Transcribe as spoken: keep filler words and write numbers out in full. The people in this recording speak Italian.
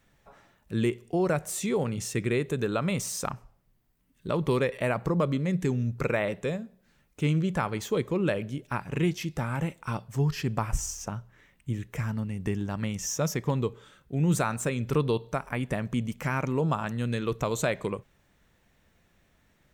Le orazioni segrete della messa. L'autore era probabilmente un prete che invitava i suoi colleghi a recitare a voce bassa il canone della messa, secondo un'usanza introdotta ai tempi di Carlo Magno nell'ottavo secolo.